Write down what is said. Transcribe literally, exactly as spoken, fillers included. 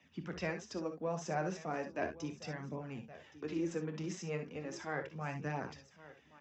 He pretends to look well satisfied, that deep Taramboni, but he is a Medicean in his heart, mind that.